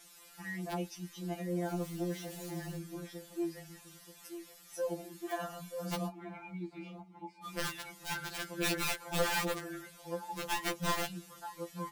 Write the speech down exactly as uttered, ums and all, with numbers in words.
And I teach an area of worship and worship music. So yeah, there's all my music.